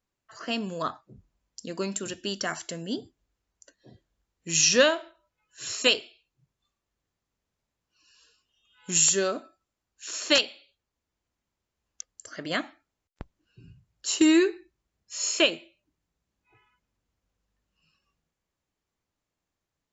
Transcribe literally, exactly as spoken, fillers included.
après moi. You're going to repeat after me. Je fais. Je fais. Très bien. Tu fais.